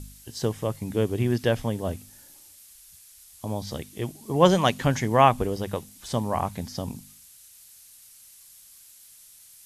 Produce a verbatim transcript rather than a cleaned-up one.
it's so fucking good. But he was definitely like almost like it, it wasn't like country rock, but it was like a some rock and some